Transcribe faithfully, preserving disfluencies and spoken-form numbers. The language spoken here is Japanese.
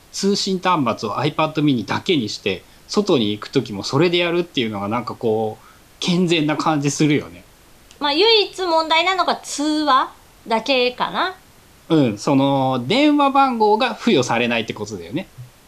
通信端末を iPad mini だけにして外に行く時もそれでやるっていうのがなんかこう健全な感じするよね。まあ唯一問題なのが通話だけかな。うん、その電話番号が付与されないってことだよね。